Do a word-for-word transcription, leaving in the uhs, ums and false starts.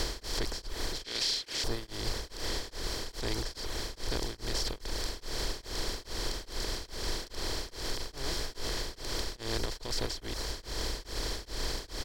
fix the things that we messed up. And of course, as we